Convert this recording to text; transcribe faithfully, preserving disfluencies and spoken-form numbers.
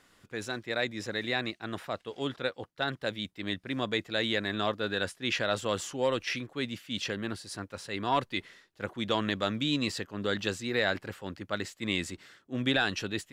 Pesanti raid israeliani hanno fatto oltre ottanta vittime. Il primo a Beit Lahiya nel nord della striscia rasò al suolo cinque edifici, almeno sessantasei morti, tra cui donne e bambini, secondo Al Jazeera e altre fonti palestinesi. Un bilancio destinato